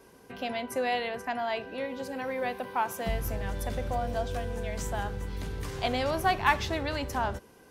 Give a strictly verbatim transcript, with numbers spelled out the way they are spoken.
I came into it, it was kind of like, you're just gonna rewrite the process, you know, typical industrial engineer stuff. And it was like actually really tough.